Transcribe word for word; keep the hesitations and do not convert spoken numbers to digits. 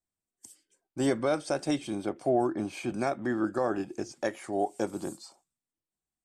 The above citations are poor and should not be regarded as actual evidence.